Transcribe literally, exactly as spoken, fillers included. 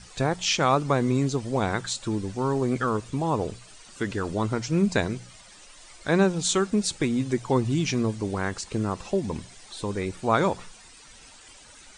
Tat shot by means of wax to the whirling Earth model, figure one hundred ten, and at a certain speed the cohesion of the wax cannot hold them, so they fly off.